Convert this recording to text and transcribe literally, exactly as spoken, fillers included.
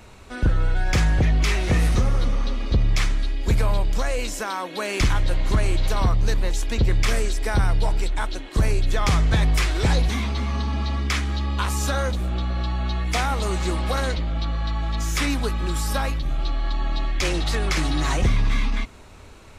We gon' praise our way out the grave, dog. Living, speaking, praise God. Walking out the graveyard, back to life. I serve, follow your word, see with new sight into the night.